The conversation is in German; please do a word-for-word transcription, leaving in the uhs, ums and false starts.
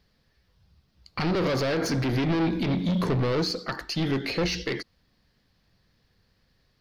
Andererseits gewinnen im E-Commerce aktive Cashbacks